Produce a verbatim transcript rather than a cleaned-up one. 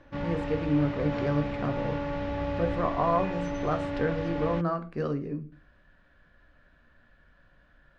He is giving you a great deal of trouble, but for all his bluster he will not kill you.